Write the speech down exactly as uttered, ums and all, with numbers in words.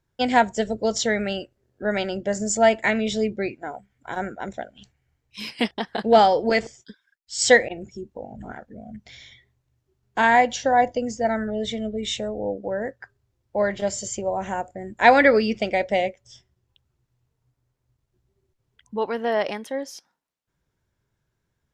and have difficulty remain remaining businesslike, I'm usually bre no, I'm I'm friendly. Well, with certain people, not everyone. I try things that I'm reasonably sure will work, or just to see what will happen. I wonder what you think I picked. What were the answers?